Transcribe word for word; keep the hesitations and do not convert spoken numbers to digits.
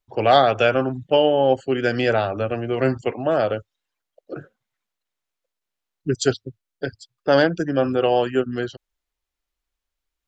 Colata, erano un po' fuori dai miei radar, mi dovrò informare. E cert- e certamente ti manderò io invece